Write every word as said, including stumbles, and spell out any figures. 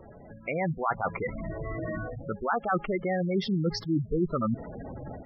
and Blackout Kick. The Blackout Kick animation looks to be based on a